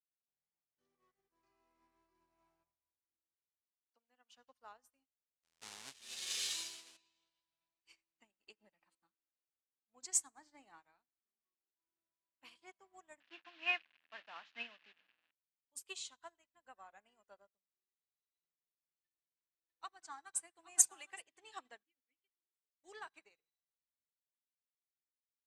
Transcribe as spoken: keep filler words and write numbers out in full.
तुमने रमशा को फ्लावर्स दिए? नहीं, एक मिनट हफना, मुझे समझ नहीं आ रहा। पहले तो वो लड़की तुम्हें बर्दाश्त नहीं होती थी, उसकी शक्ल देखना गवारा नहीं होता था तुम्हें। अब अचानक से तुम्हें इसको लेकर इतनी हमदर्दी फूल ला के दे रहे।